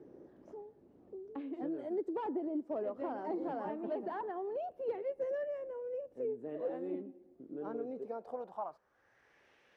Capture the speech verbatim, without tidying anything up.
نتبادل الفولو خلاص خلاص. بس انا امنيتي يعني سالوني انا امنيتي. زين امين انا امنيتي كانت خلود خلاص.